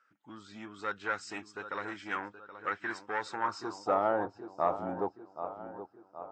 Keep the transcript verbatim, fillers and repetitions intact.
inclusive os adjacentes daquela região, para que eles possam acessar a Avenida